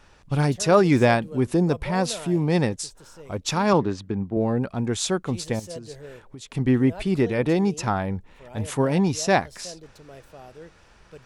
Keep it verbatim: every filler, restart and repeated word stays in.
But I tell you that within the past few minutes, a child has been born under circumstances which can be repeated at any time and for any sex.